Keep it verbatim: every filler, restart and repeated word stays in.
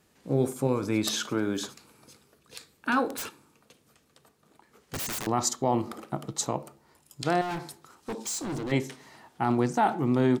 all four of these screws out. This is the last one at the top there, oops, underneath, and with that removed,